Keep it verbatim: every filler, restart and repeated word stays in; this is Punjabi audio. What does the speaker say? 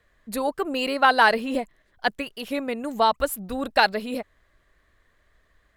ਜੋਕ ਮੇਰੇ ਵੱਲ ਆ ਰਹੀ ਹੈ ਅਤੇ ਇਹ ਮੈਨੂੰ ਵਾਪਸ ਦੂਰ ਕਰ ਰਹੀ ਹੈ।